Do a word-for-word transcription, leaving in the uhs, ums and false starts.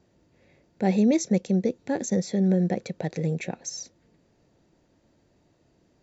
but he missed making big bucks and soon went back to peddling drugs